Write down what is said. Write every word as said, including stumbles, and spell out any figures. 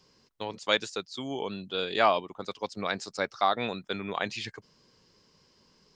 noch ein zweites dazu und, äh, ja, aber du kannst ja trotzdem nur eins zur Zeit tragen und wenn du nur ein T-Shirt kap